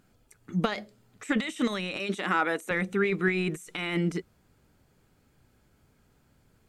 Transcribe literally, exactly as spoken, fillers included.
but traditionally, ancient hobbits, there are three breeds, and